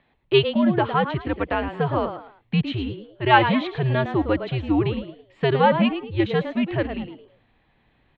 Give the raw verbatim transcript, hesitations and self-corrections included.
एकूण दहा चित्रपटांसह तिची राजेश खन्ना सोबतची जोडी सर्वाधिक यशस्वी ठरली.